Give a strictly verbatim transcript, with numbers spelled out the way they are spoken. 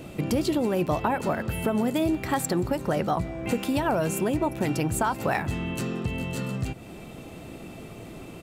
Digital label artwork from within Custom Quick Label, the Chiaros label printing software.